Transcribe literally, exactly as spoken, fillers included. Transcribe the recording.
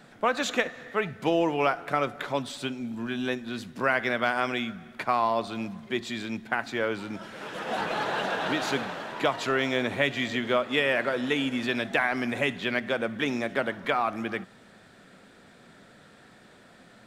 But I just get very bored of all that kind of constant, relentless bragging about how many cars and bitches and patios and bits of guttering and hedges you've got. Yeah, I got ladies in a diamond hedge and I got a bling, I got a garden with a...